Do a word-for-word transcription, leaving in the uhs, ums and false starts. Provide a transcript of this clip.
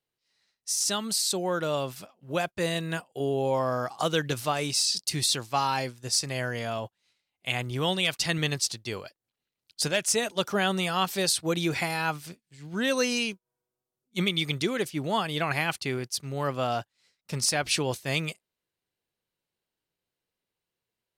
some sort of weapon or other device to survive the scenario, and you only have ten minutes to do it. So that's it. Look around the office. What do you have? Really, I mean, you can do it if you want. You don't have to. It's more of a conceptual thing.